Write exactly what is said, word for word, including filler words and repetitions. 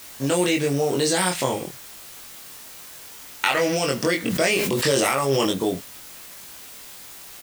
know they've been wanting this iPhone. I don't want to break the bank because I don't want to go